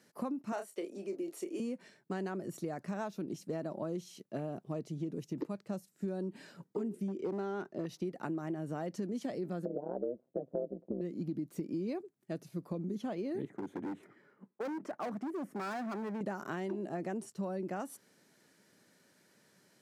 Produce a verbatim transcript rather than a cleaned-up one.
Kompass der I G B C E. Mein Name ist Lea Karasch und ich werde euch äh, heute hier durch den Podcast führen. Und wie immer äh, steht an meiner Seite Michael Vassiliadis, der Vorsitzende der I G B C E. Herzlich willkommen, Michael. Ich grüße dich. Und auch dieses Mal haben wir wieder einen äh, ganz tollen Gast.